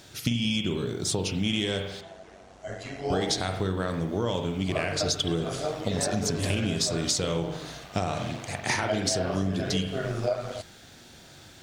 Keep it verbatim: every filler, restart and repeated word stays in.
feed or social media breaks halfway around the world, and we get access to it almost instantaneously. So um, having some room to deep